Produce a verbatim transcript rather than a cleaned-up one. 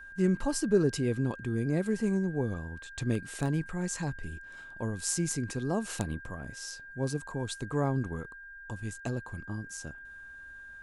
The impossibility of not doing everything in the world to make Fanny Price happy, or of ceasing to love Fanny Price, was of course the groundwork of his eloquent answer.